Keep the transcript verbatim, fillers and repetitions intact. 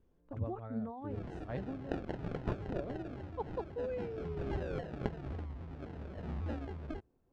But aber what noise?